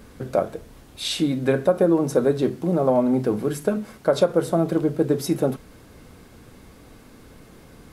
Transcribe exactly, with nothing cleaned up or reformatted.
dreptate. Și dreptatea îl înțelege până la o anumită vârstă că acea persoană trebuie pedepsită